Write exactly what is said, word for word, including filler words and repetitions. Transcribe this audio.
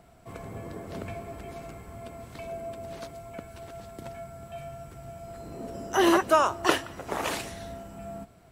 అత్త